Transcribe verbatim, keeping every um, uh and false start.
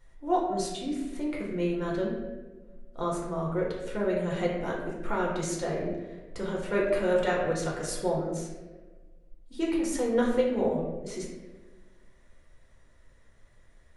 What must you think of me, madam? asked Margaret, throwing her head back with proud disdain, till her throat curved outwards like a swan's. You can say nothing more, Missus